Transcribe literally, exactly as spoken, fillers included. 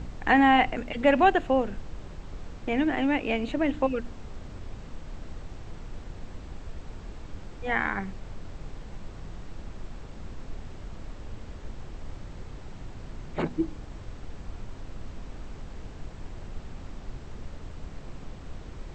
انا الجربوع ده فار، يعني نوع من أنواع- يعني شبه الفار. يا